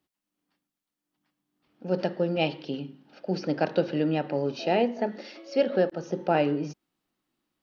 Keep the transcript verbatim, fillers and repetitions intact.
Вот такой мягкий, вкусный картофель у меня получается. Сверху я посыпаю